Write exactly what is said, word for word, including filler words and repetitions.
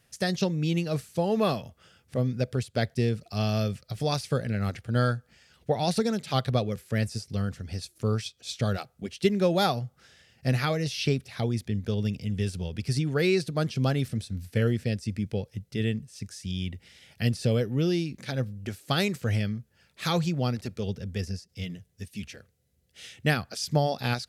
existential meaning of FOMO from the perspective of a philosopher and an entrepreneur. We're also going to talk about what Francis learned from his first startup, which didn't go well, and how it has shaped how he's been building Invisible, because he raised a bunch of money from some very fancy people. It didn't succeed. And so it really kind of defined for him how he wanted to build a business in the future. Now, a small ask